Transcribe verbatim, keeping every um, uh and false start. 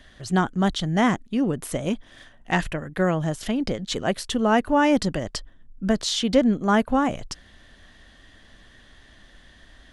There's not much in that, you would say. After a girl has fainted, she likes to lie quiet a bit. But she didn't lie quiet.